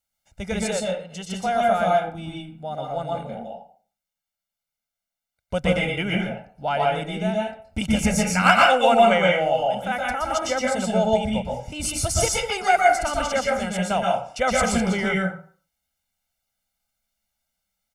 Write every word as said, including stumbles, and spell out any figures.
They could have said, just to clarify, we want a one-way wall. But they didn't do that. Why did they do that? Because it's not a one-way wall. In fact, Thomas Jefferson, of all people, he specifically referenced Thomas Jefferson and said, no, Jefferson was clear.